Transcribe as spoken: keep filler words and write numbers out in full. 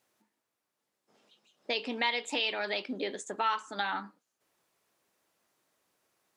They can meditate or they can do the Savasana.